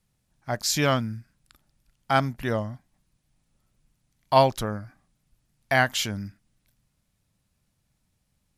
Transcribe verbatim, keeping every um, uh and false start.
acción, amplio, alter, action.